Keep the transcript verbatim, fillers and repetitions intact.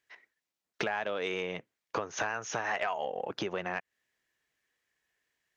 Claro, eh, con Sansa, oh, qué buena.